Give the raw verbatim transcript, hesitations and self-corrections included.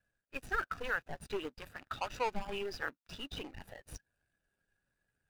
It's not clear if that's due to different cultural values or teaching methods.